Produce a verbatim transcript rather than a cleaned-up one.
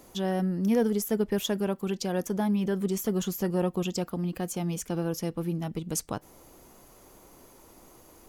że nie do dwudziestego pierwszego roku życia, ale co najmniej do dwudziestego szóstego roku życia komunikacja miejska we Wrocławiu powinna być bezpłatna.